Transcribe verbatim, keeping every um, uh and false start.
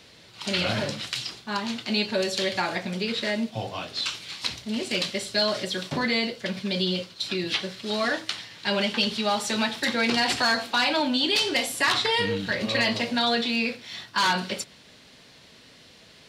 Any aye. Opposed? Aye. Any opposed or without recommendation? All ayes. Amazing. This bill is reported from committee to the floor. I want to thank you all so much for joining us for our final meeting this session for Internet and Technology. Um, it's